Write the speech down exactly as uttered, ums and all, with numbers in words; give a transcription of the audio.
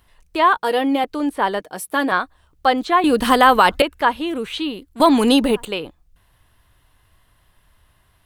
त्या अरण्यातून चालत असताना पंचायुधाला वाटेत काही ऋषी व मुनी भेटले.